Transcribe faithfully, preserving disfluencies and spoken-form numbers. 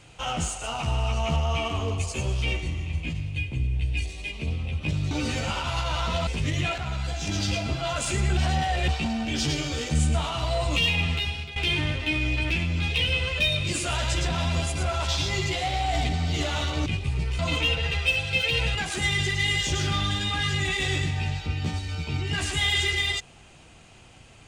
Остался жить. Я, я так чужим на земле и жил и стал. И за тебя был страшный день. Я на свете нет чужой войны. На свете нет.